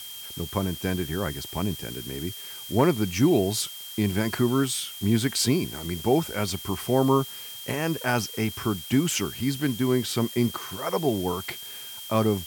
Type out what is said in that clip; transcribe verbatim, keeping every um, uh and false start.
no pun intended here, I guess pun intended maybe, one of the jewels in Vancouver's music scene. I mean, both as a performer and as a producer. He's been doing some incredible work out of